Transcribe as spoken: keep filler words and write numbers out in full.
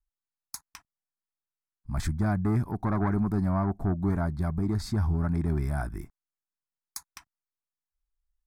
Mashujaa Day ũkoragwo arĩ mũthenya wa gũkũngũĩra njamba iria ciahũranĩire wĩyathi.